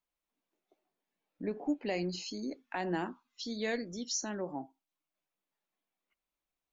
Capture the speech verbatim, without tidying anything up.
Le couple a une fille, Anna, filleule d'Yves Saint Laurent.